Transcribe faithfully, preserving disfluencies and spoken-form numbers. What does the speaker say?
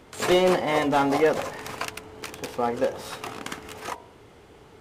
spin and down together, just like this.